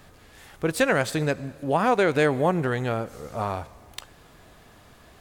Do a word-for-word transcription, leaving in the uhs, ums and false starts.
But it's interesting that while they're there wondering, uh, uh,